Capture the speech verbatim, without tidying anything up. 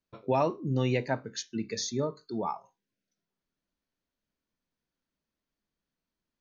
del qual no hi ha cap explicació actual.